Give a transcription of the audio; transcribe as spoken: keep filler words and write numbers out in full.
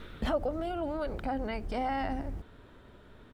เราก็ไม่รู้เหมือนกันนะแก